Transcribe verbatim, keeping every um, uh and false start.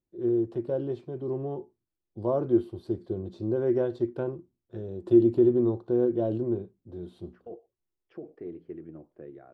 e, tekelleşme durumu var diyorsun sektörün içinde ve gerçekten e, tehlikeli bir noktaya geldi mi diyorsun? Çok, çok tehlikeli bir noktaya geldi.